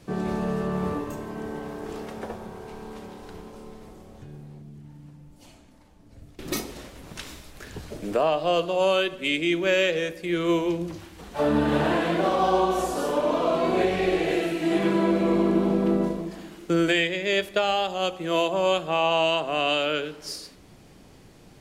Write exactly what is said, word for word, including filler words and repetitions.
The Lord be with you. And also with you. Lift up your hearts.